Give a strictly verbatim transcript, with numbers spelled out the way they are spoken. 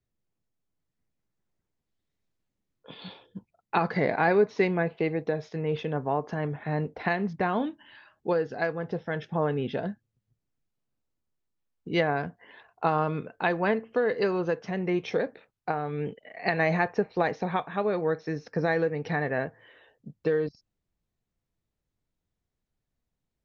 Okay, I would say my favorite destination of all time, hand, hands down, was I went to French Polynesia. Yeah. Um, I went for it was a ten day trip. Um, and I had to fly. So how, how it works is because I live in Canada, there's